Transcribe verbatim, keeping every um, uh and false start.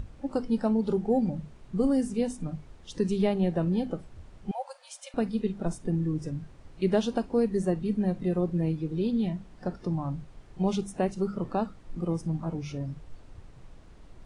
Ну, как никому другому, было известно, что деяния дамнетов могут нести погибель простым людям, и даже такое безобидное природное явление, как туман, может стать в их руках грозным оружием.